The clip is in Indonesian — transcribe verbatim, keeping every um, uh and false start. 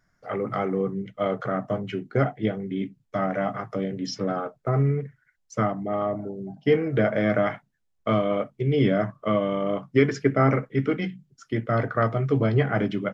alun-alun uh, keraton juga yang di utara atau yang di selatan, sama mungkin daerah uh, ini ya, uh, ya di sekitar itu nih, sekitar keraton tuh banyak ada juga